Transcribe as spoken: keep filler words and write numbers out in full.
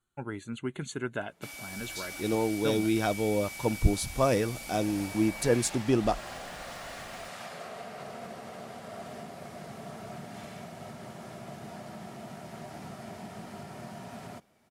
reasons, we consider that the plan is right. You know, where we have our compost pile and we tend to build back.